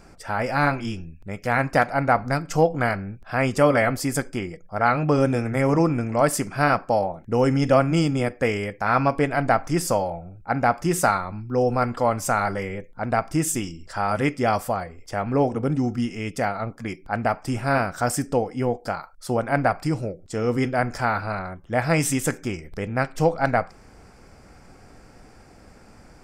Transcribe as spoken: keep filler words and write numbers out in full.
ใช้อ้างอิงในการจัดอันดับนักชกนั้นให้เจ้าแหลมศรีสะเกษรั้งเบอร์หนึ่งในรุ่นหนึ่งร้อยสิบห้าปอนด์โดยมีดอนนี่เนียเตตามมาเป็นอันดับที่สองอันดับที่สามโรมันกอนซาเลสอันดับที่สี่คาริสยาไฟแชมป์โลก ดับเบิลยู บี เอ จากอังกฤษอันดับที่ห้าคาซิโตะอิโอกะส่วนอันดับที่หกเจอวินอันคาฮาดและให้ศรีสะเกษเป็นนักชกอันดับ